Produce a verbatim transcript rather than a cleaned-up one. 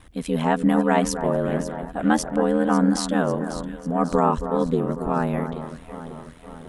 If you have no rice boiler, but must boil it on the stove, more broth will be required.